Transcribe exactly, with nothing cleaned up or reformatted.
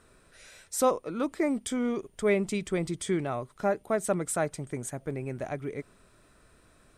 So looking to twenty twenty-two now, quite some exciting things happening in the agri